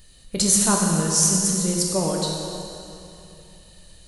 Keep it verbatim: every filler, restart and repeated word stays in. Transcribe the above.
It is fathomless since it is God.